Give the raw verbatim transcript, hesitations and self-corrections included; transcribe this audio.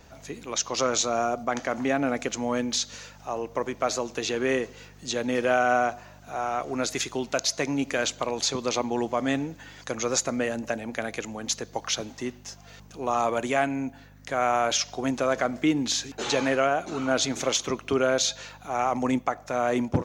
En fi, les coses van canviant. En aquests moments el propi pas del T G V genera unes dificultats tècniques per al seu desenvolupament que nosaltres també entenem que en aquests moments té poc sentit. La variant que es comenta de Campins genera unes infraestructures amb un impacte important